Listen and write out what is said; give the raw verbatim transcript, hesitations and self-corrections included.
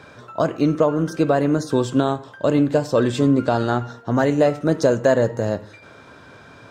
और इन प्रॉब्लम्स के बारे में सोचना और इनका सॉल्यूशन निकालना हमारी लाइफ में चलता रहता है।